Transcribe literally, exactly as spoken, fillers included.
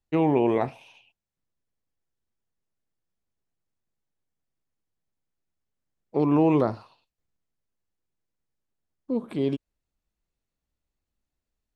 E o Lula. O Lula. Por quê? Ele